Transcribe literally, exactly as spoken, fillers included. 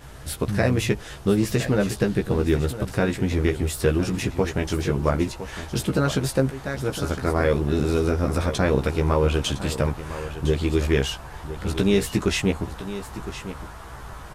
Spotkajmy się, no jesteśmy na występie komediowym, spotkaliśmy się w jakimś celu, żeby się pośmiać, żeby się bawić. Zresztą te nasze występy i tak zawsze zakrawają, zahaczają o takie małe rzeczy gdzieś tam do jakiegoś, wiesz, że to nie jest tylko śmiechu, to nie jest tylko śmiechu.